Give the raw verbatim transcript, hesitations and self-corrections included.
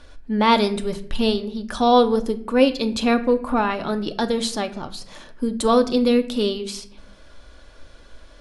Maddened with pain, he called with a great and terrible cry on the other Cyclops, who dwelt in their caves.